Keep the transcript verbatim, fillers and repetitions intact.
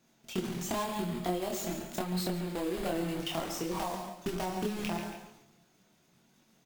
田沙田第一城浸信會裏面才小學，自當編輯。